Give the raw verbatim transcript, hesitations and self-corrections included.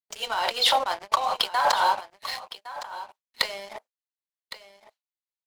네 말이 좀 맞는 것 같긴 하다. 네.